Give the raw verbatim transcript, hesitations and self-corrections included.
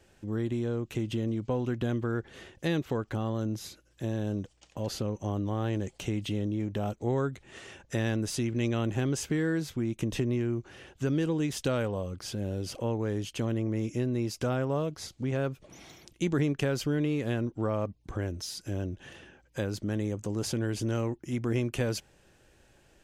Radio, K G N U Boulder, Denver, and Fort Collins, and also online at k g n u dot org. And this evening on Hemispheres, we continue the Middle East dialogues. As always, joining me in these dialogues, we have Ibrahim Kazruni and Rob Prince. And as many of the listeners know, Ibrahim Kaz